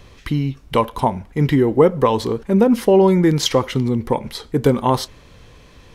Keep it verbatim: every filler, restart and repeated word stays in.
p dot com into your web browser and then following the instructions and prompts. It then asks